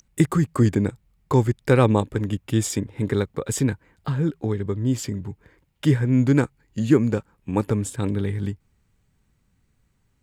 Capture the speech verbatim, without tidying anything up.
ꯏꯀꯨꯏ ꯀꯨꯏꯗꯅ ꯀꯣꯕꯤꯗ ꯇꯔꯥꯃꯥꯄꯟꯒꯤ ꯀꯦꯁꯁꯤꯡ ꯍꯦꯟꯒꯠꯂꯛꯄ ꯑꯁꯤꯅ ꯑꯍꯜ ꯑꯣꯏꯔꯕ ꯃꯤꯁꯤꯡꯕꯨ ꯀꯤꯍꯟꯗꯨꯅ ꯌꯨꯝꯗ ꯃꯇꯝ ꯁꯥꯡꯅ ꯂꯩꯍꯜꯂꯤ꯫